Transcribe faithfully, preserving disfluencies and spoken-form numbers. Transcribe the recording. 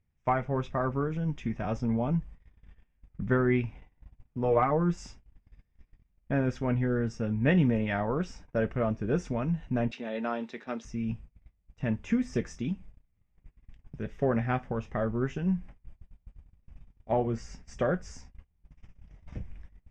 five horsepower version, two thousand one. Very low hours. And this one here is uh, many, many hours that I put onto this one. nineteen ninety-nine Tecumseh ten two sixty. The four and a half horsepower version. Always starts.